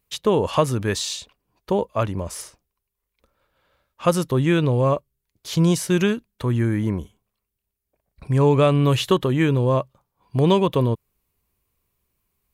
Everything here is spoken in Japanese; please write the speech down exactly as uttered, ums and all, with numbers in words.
人を恥ずべしとあります。恥ずというのは気にするという意味。妙眼の人というのは物事の